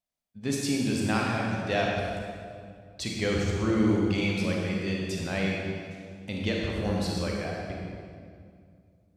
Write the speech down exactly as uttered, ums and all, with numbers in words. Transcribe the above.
this team does not have the depth to go through games like they did tonight and get performances like that.